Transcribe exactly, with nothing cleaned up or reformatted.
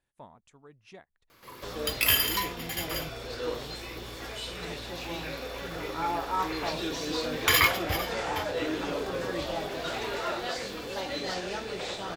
fought to reject.